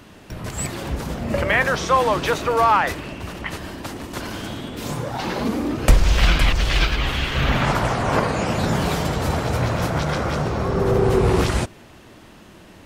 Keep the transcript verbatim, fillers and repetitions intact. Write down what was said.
Commander Solo just arrived.